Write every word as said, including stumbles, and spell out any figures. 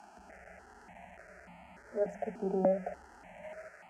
детский период.